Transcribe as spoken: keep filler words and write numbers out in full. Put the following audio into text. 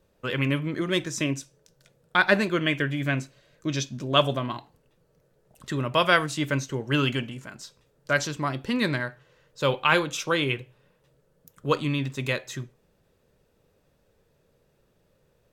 I mean, it, it would make the Saints, I, I think it would make their defense, it would just level them out to an above average defense to a really good defense. That's just my opinion there. So I would trade what you needed to get to